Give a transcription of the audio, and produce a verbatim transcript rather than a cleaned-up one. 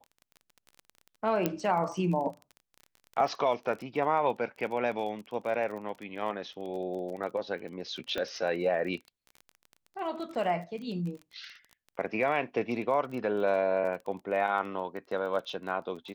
Poi, ciao Simo. Ascolta, ti chiamavo perché volevo un tuo parere, un'opinione su una cosa che mi è successa ieri. Sono tutto orecchie, dimmi. Praticamente ti ricordi del compleanno che ti avevo accennato che ci